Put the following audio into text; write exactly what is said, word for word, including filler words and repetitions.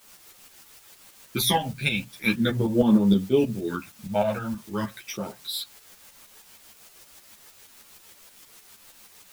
The song peaked at number one on the Billboard Modern Rock Tracks.